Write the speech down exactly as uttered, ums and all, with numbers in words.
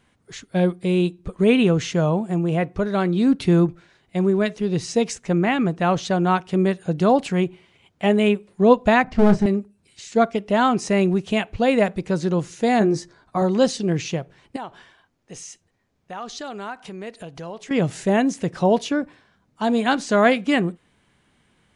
a, a radio show, and we had put it on YouTube, and we went through the sixth commandment, thou shalt not commit adultery, and they wrote back to us and struck it down saying we can't play that because it offends our listenership. Now, this thou shalt not commit adultery offends the culture? I mean, I'm sorry, again,